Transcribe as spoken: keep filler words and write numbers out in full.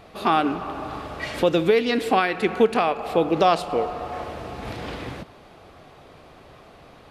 Khan for the valiant fight he put up for Gurdaspur.